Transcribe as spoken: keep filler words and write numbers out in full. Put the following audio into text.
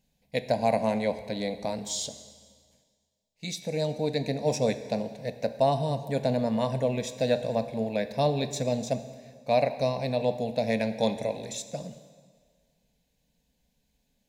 että harhaanjohtajien kanssa. Historia on kuitenkin osoittanut, että paha, jota nämä mahdollistajat ovat luulleet hallitsevansa, karkaa aina lopulta heidän kontrollistaan.